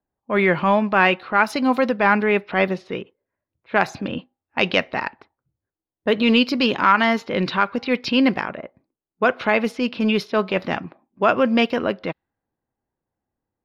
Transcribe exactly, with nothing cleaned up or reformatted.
or your home by crossing over the boundary of privacy. Trust me, I get that. But you need to be honest and talk with your teen about it. What privacy can you still give them? What would make it look different?